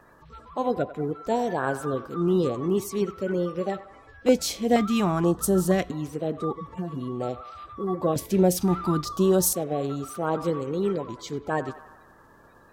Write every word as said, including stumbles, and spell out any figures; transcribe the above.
Ovoga puta razlog nije ni svirka negra, već radionica za izradu marine. U gostima smo kod Tiosava i Slađane Ninović u Tadić.